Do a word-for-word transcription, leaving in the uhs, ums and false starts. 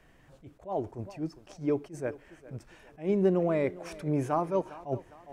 e qual o conteúdo que eu quiser. Portanto, ainda não é customizável ao